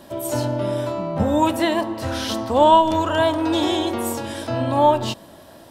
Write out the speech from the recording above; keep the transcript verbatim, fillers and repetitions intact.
Будет что уронить ночь.